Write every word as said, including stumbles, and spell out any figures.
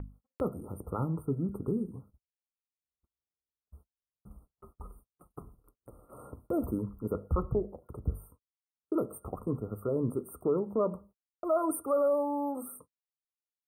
Buggy has planned for you to do. Betty is a purple octopus. She likes talking to her friends at Squirrel Club. Hello, squirrels!